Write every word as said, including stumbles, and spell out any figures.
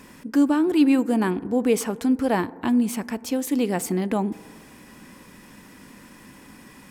गोबां रिभिउ गोनां बबे सावथुनफोरा आंनि साखाथियाव सोलिगासिनो दं?